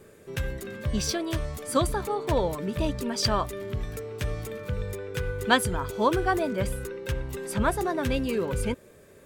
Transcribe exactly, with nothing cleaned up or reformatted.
一緒に操作方法を見ていきましょう。まずはホーム画面です。さまざまなメニューを選択